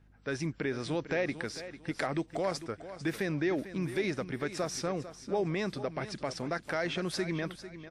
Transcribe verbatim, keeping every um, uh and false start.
das empresas lotéricas, Ricardo Costa defendeu, em vez da privatização, o aumento da participação da Caixa no segmento